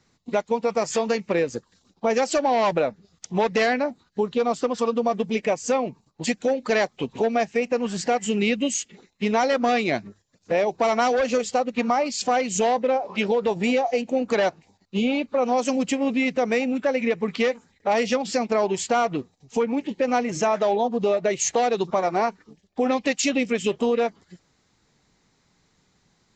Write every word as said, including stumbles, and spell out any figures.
da contratação da empresa. Mas essa é uma obra moderna, porque nós estamos falando de uma duplicação de concreto, como é feita nos Estados Unidos e na Alemanha. É, o Paraná hoje é o estado que mais faz obra de rodovia em concreto. E para nós é um motivo de também muita alegria, porque a região central do estado foi muito penalizada ao longo da, da história do Paraná por não ter tido infraestrutura,